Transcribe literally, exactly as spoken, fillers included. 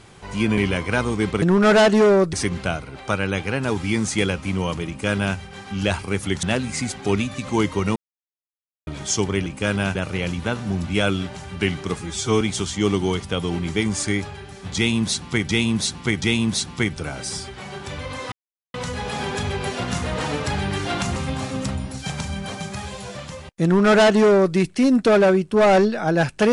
Tiene el agrado de pre- en un horario presentar para la gran audiencia latinoamericana las reflexiones, análisis político-económico sobre el Icana, la realidad mundial del profesor y sociólogo estadounidense James P. James P. James Petras. En un horario distinto al habitual, a las tres